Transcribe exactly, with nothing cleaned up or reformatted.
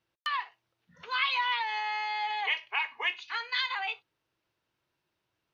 Fire! Get back, witch! I'm not a witch!